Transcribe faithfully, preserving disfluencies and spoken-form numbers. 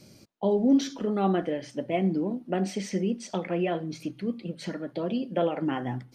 Alguns cronòmetres de pèndol van ser cedits al Reial Institut i Observatori de l'Armada.